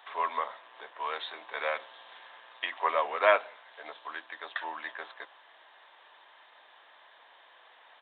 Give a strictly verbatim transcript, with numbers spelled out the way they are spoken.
forma de poderse enterar y colaborar en las políticas públicas que